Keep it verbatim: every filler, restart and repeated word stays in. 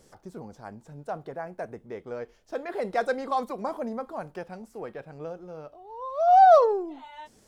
ที่สุดของฉันฉันจำแกได้ตั้งแต่เด็กๆเลยฉันไม่เห็นแกจะมีความสุขมากกว่านี้มาก่อนแกทั้งสวยแกทั้งเลิศเลย